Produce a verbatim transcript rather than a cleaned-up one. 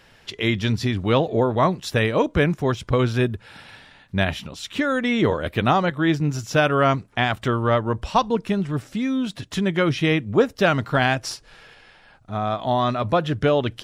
Agencies will or won't stay open for supposed national security or economic reasons, et cetera, after uh, Republicans refused to negotiate with Democrats uh, on a budget bill to